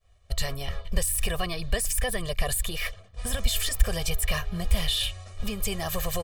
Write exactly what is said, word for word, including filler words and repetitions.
leczenie. Bez skierowania i bez wskazań lekarskich. Zrobisz wszystko dla dziecka. My też. Więcej na w w w